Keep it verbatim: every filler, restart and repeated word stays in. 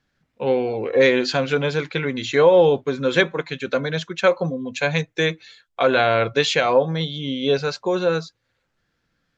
o eh, Samsung es el que lo inició, o pues no sé, porque yo también he escuchado como mucha gente hablar de Xiaomi y esas cosas,